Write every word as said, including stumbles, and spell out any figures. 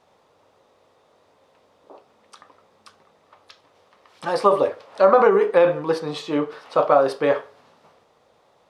It's lovely. I remember um, listening to you talk about this beer.